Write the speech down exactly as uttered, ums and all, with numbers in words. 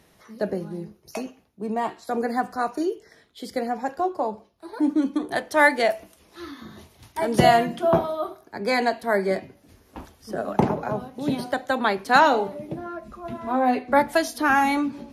the baby. See, we matched. So I'm going to have coffee. She's going to have hot cocoa uh-huh. at Target. And then, again at Target. So, ow, ow. Ooh, you stepped on my toe. All right, breakfast time.